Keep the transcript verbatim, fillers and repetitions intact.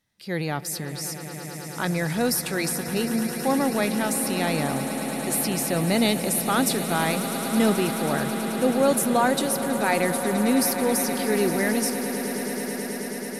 Security officers. I'm your host, Teresa Payton, former White House C I O. The C I S O Minute is sponsored by Know Before, the world's largest provider for new school security awareness.